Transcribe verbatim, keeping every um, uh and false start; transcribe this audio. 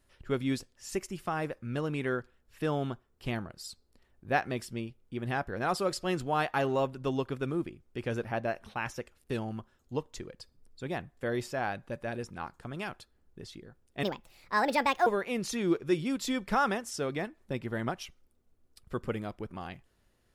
to have used sixty-five millimeter film cameras. That makes me even happier. And that also explains why I loved the look of the movie, because it had that classic film look to it. So again, very sad that that is not coming out this year. Anyway, uh, let me jump back over into the YouTube comments. So again, thank you very much for putting up with my